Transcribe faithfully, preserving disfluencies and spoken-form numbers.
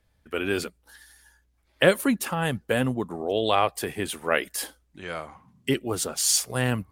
but it isn't. Every time Ben would roll out to his right, yeah, it was a slam